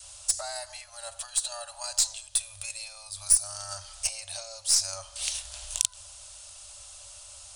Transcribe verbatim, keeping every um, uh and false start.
inspired me when I first started watching YouTube videos was um, Ed Hubs. So